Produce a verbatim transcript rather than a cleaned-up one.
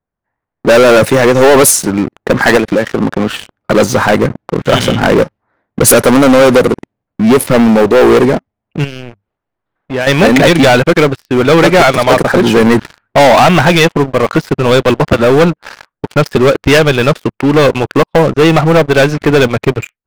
لا لا لا، في حاجات، هو بس الكام حاجه اللي في الاخر ما كانوش ألذ حاجه، ما كانوش احسن حاجه، بس اتمنى ان هو يقدر يفهم الموضوع ويرجع. امم يعني ممكن يرجع على فكره، بس لو رجع انا ما اعتقدش. اه اهم حاجه يخرج بره قصه ان هو يبقى البطل الاول، وفي نفس الوقت يعمل لنفسه بطوله مطلقه زي محمود عبد العزيز كده لما كبر.